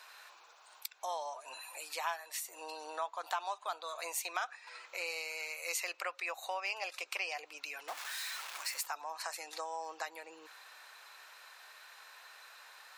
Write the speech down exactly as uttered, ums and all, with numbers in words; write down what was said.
o ya no contamos cuando encima eh, es el propio joven el que crea el vídeo, ¿no? Pues estamos haciendo un daño